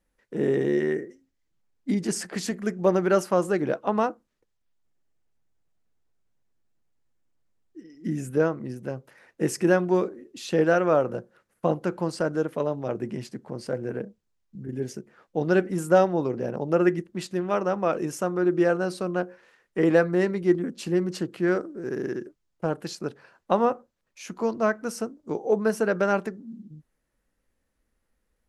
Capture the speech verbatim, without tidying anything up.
Ee, iyice sıkışıklık bana biraz fazla geliyor ama izlem izlem. Eskiden bu şeyler vardı. Fanta konserleri falan vardı. Gençlik konserleri bilirsin. Onlar hep izdiham olurdu yani. Onlara da gitmişliğim vardı ama insan böyle bir yerden sonra eğlenmeye mi geliyor, çile mi çekiyor e, tartışılır. Ama şu konuda haklısın. O, o mesela ben artık